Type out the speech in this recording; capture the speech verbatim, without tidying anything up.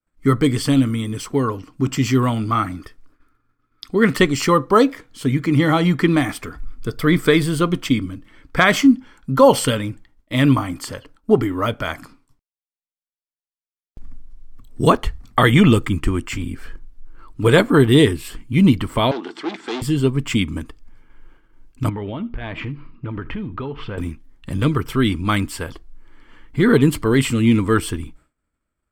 your biggest enemy in this world, which is your own mind. We're going to take a short break so you can hear how you can master the three phases of achievement: passion, goal setting, and mindset. We'll be right back. What are you looking to achieve? Whatever it is, you need to follow the three phases of achievement. Number one, passion. Number two, goal setting. And number three, mindset. Here at Inspirational University,